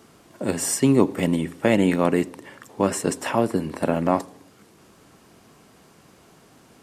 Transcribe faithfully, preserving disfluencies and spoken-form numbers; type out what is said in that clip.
A single penny Fanny got it was a thousand that are not.